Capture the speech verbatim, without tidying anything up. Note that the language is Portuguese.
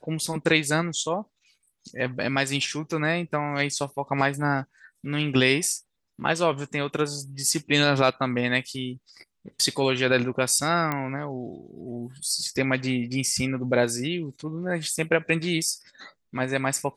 como são três anos só, é, é mais enxuto, né? Então aí só foca mais na, no inglês. Mas óbvio, tem outras disciplinas lá também, né? Que psicologia da educação, né? O, o sistema de, de ensino do Brasil, tudo, né? A gente sempre aprende isso, mas é mais focado